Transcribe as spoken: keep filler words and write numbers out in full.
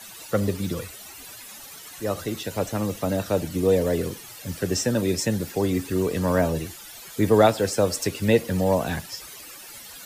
from the vidui. And for the sin that we have sinned before you through immorality, we've aroused ourselves to commit immoral acts.